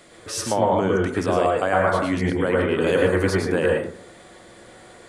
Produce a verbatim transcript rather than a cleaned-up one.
smart move because I, I am actually using it regularly every single day.